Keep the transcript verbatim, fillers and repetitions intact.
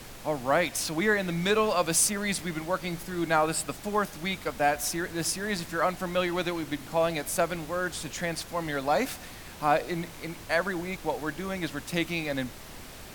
All right, so we are in the middle of a series we've been working through now. This is the fourth week of that ser- this series. If you're unfamiliar with it, we've been calling it Seven Words to Transform Your Life. Uh, in, in every week, what we're doing is we're taking an